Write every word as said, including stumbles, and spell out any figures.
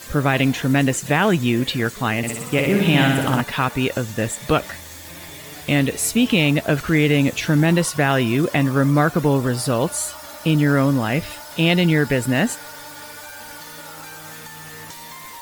providing tremendous value to your clients, get your hands on a copy of this book. And speaking of creating tremendous value and remarkable results in your own life and in your business,